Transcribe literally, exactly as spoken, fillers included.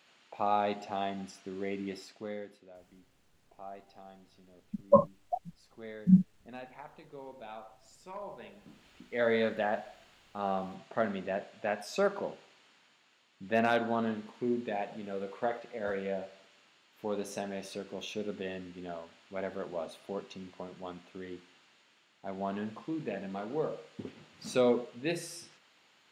pi times the radius squared, so that would be pi times, you know, three squared. And I'd have to go about solving the area of that, um, pardon me, that, that circle. Then I'd want to include that, you know, the correct area for the semicircle should have been, you know, whatever it was, fourteen point one three. I want to include that in my work. So this